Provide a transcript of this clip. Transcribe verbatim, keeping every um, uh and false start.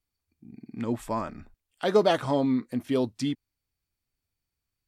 no fun. I go back home and feel deep